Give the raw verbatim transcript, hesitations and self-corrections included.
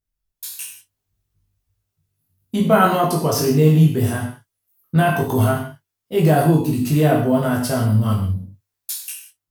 Ibe anọ atụkwasịrị n'elu ibe ha. N'akụkụ ha, ị ga-ahụ okirikiri abụọ na-acha anụnụ anụnụ.